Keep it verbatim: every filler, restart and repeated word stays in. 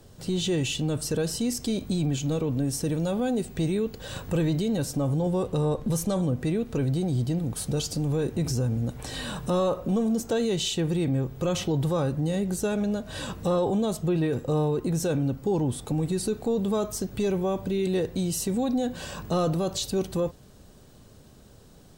отъезжающие на всероссийские и международные соревнования в период проведения основного, в основной период проведения единого государственного экзамена. Но в настоящее время прошло два дня экзамена. У нас были экзамены по русскому языку двадцать первого апреля и сегодня, двадцать четвёртого апреля.